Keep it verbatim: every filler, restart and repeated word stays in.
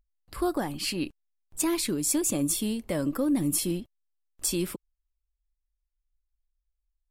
托管室、家属休闲区等功能区，其